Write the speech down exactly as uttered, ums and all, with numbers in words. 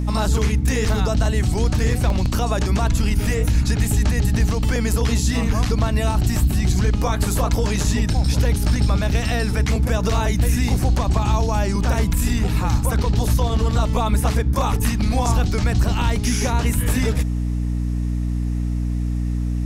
La majorité, je me dois d'aller voter, faire mon travail de maturité. J'ai décidé d'y développer mes origines de manière artistique, je voulais pas que ce soit trop rigide. Je t'explique, ma mère et elle va être mon père de Haïti. Faut pas pas Hawaï ou Tahiti. Cinquante pour cent non là-bas mais ça fait partie de moi. Je rêve de mettre un high kick charistique.